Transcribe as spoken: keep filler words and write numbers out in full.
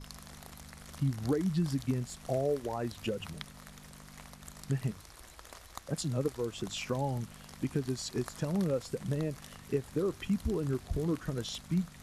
He rages against all wise judgment. Man, that's another verse that's strong, because it's it's telling us that, man, if there are people in your corner trying to speak